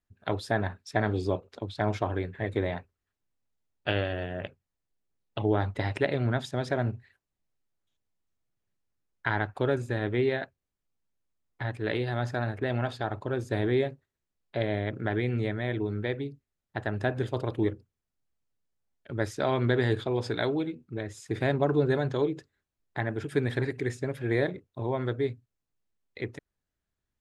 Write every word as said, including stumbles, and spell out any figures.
او سنه سنه بالظبط، او سنه وشهرين حاجه كده يعني. آه هو انت هتلاقي المنافسه مثلا على الكره الذهبيه، هتلاقيها مثلا هتلاقي منافسه على الكره الذهبيه آه ما بين يامال ومبابي، هتمتد لفتره طويله. بس اه مبابي هيخلص الاول، بس فاهم برضو زي ما انت قلت، انا بشوف ان خليفه كريستيانو في الريال هو مبابي.